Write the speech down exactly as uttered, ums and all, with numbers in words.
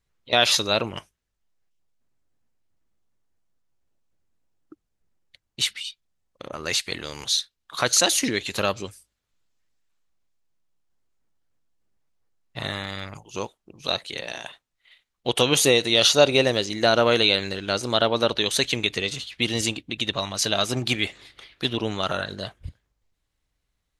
Yaşlılar mı? Hiçbir Vallahi hiç belli olmaz. Kaç saat sürüyor ki Trabzon? He, uzak, uzak ya. Otobüsle yaşlılar gelemez. İlla arabayla gelmeleri lazım. Arabalar da yoksa kim getirecek? Birinizin gidip, gidip alması lazım gibi bir durum var herhalde.